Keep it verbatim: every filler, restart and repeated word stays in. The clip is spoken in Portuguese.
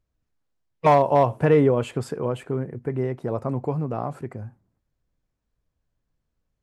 Ó, ó, peraí, eu acho que eu, sei- eu acho que eu, eu peguei aqui. Ela tá no Corno da África?